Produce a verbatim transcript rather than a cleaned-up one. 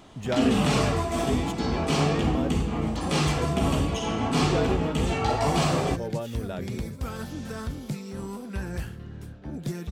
જ્યારે મને હોવાનું લાગ્યું.